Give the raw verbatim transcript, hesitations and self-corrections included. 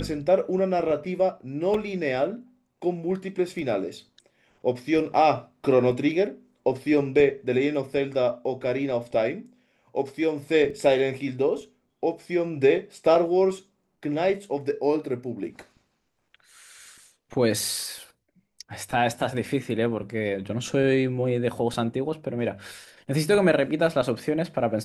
presentar una narrativa no lineal con múltiples finales. Opción A, Chrono Trigger. Opción B, The Legend of Zelda Ocarina of Time. Opción C, Silent Hill dos. Opción D, Star Wars Knights of the Old Republic. Pues esta, esta es difícil, ¿eh? Porque yo no soy muy de juegos antiguos, pero mira, necesito que me repitas las opciones para pensar.